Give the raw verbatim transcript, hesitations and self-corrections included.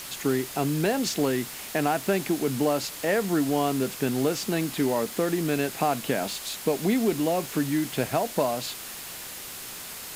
immensely, and I think it would bless everyone that's been listening to our thirty minute podcasts. But we would love for you to help us